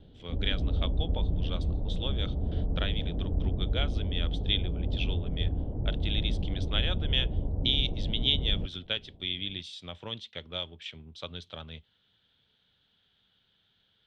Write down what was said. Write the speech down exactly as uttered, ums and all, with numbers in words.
в грязных окопах, в ужасных условиях, травили друг друга газами, обстреливали тяжелыми артиллерийскими снарядами, и изменения в результате появились на фронте, когда, в общем, с одной стороны,